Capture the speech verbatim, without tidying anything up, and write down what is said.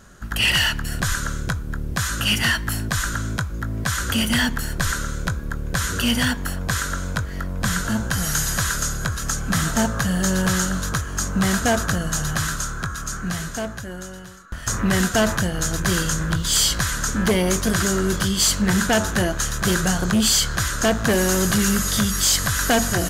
Get up. Get up. Get up. Get up. Man papa. Man papa. Man papa. Même pas peur des miches, d'être godiche. Même pas peur des barbiches. Pas peur du kitsch. Pas peur.